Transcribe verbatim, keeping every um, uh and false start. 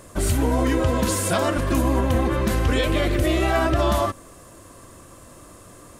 Svoju srdcu prie kiekvieno